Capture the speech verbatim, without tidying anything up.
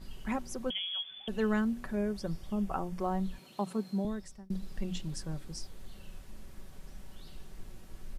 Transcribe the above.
Perhaps it was that the round curves and plump outline offered more extended pinching surface.